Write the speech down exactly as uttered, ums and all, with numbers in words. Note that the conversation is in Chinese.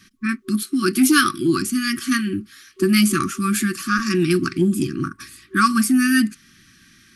还不错，就像我现在看的那小说是它还没完结嘛，然后我现在在